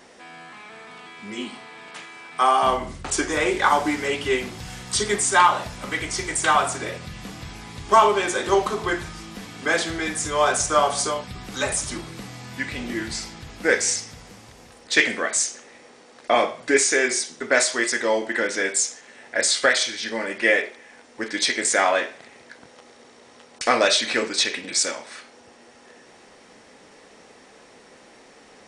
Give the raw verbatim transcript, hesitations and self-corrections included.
Me. Um, today I'll be making chicken salad. I'm making chicken salad today. Problem is I don't cook with measurements and all that stuff, so let's do it. You can use this chicken breast. Uh, this is the best way to go because it's as fresh as you're going to get with the chicken salad, unless you kill the chicken yourself.